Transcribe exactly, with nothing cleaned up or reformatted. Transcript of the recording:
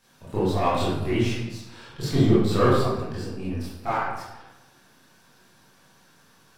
of those observations. Just because you observe something doesn't mean it's fact.